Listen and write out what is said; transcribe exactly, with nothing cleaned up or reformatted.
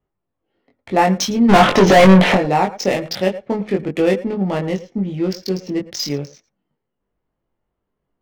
Plantin machte seinen Verlag zu einem Treffpunkt für bedeutende Humanisten wie Justus Lipsius.